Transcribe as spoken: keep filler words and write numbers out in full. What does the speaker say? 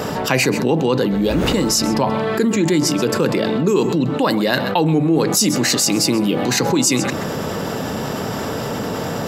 还是薄薄的圆片形状。根据这几个特点，乐布断言奥木木既不是行星，也不是彗星。